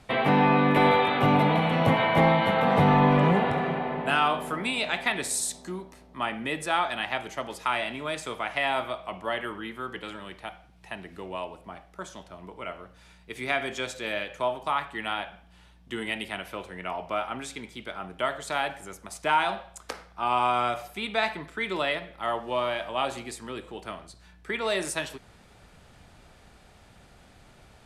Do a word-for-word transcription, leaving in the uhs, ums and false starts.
Now, for me, I kind of scoop my mids out and I have the trebles high anyway, so if I have a brighter reverb, it doesn't really tend to go well with my personal tone, but whatever. If you have it just at twelve o'clock, you're not doing any kind of filtering at all, but I'm just gonna keep it on the darker side because that's my style. Uh, feedback and pre-delay are what allows you to get some really cool tones. Pre-delay is essentially